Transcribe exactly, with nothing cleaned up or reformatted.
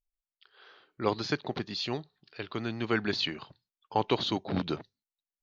Lors de cette compétition, elle connaît une nouvelle blessure, entorse au coude.